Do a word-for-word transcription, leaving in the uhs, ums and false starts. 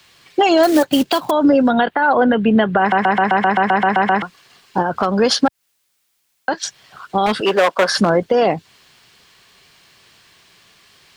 Ngayon, nakita ko may mga tao na binabasa uh, Congressman of Ilocos Norte.